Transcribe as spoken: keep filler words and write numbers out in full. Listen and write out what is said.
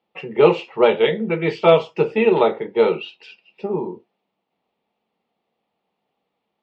ghost writing that he starts to feel like a ghost, too.